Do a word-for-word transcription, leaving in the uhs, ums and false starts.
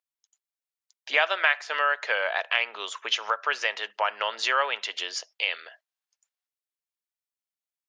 The other maxima occur at angles which are represented by non-zero integers m.